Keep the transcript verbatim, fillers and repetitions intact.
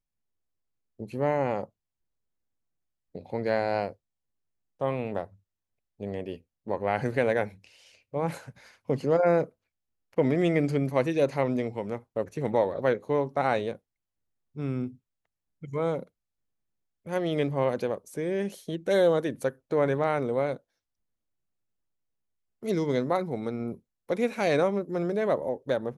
ผมคิดว่าผมคงจะต้องแบบยังไงดีบอกลาเพื่อนๆแล้วกันเพราะว่าผมคิดว่าผมไม่มีเงินทุนพอที่จะทำอย่างผมเนาะแบบที่ผมบอกว่าไปขั้วโลกใต้อย่างเงี้ยอืมหรือว่าถ้ามีเงินพออาจจะแบบซื้อฮีเตอร์มาติดสักตัวในบ้านหรือว่า ไม่รู้เหมือนกันบ้านผมมันประเทศไทยเนาะมันมันไม่ได้แบบออกแบบมา